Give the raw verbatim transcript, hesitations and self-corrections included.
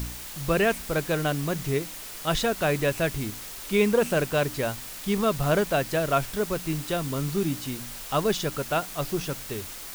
बऱ्याच प्रकरणांमध्ये अशा कायद्यासाठी केंद्र सरकारच्या किंवा भारताच्या राष्ट्रपतींच्या मंजुरीची आवश्यकता असू शकते.